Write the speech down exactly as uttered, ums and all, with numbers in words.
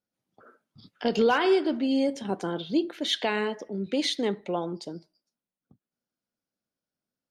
It lijegebiet hat in ryk ferskaat oan bisten en planten.